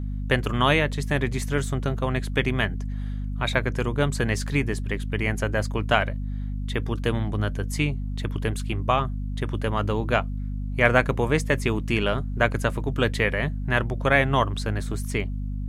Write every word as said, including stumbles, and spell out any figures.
Pentru noi, aceste înregistrări sunt încă un experiment, așa că te rugăm să ne scrii despre experiența de ascultare, ce putem îmbunătăți, ce putem schimba, ce putem adăuga. Iar dacă povestea ți-e utilă, dacă ți-a făcut plăcere, ne-ar bucura enorm să ne susții.